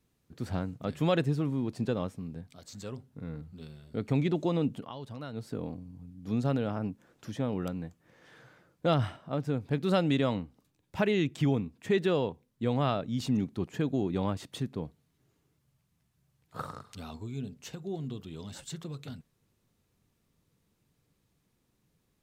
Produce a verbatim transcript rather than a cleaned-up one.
백두산. 아, 네. 주말에 대설부 진짜 나왔었는데. 아 진짜로? 네. 네. 경기도권은 아우 장난 아니었어요. 눈산을 한 두 시간 올랐네. 야, 아무튼 백두산 밀영 팔 일 기온 최저 영하 이십육 도, 최고 영하 십칠 도. 야, 거기는 최고 온도도 영하 십칠 도밖에 안.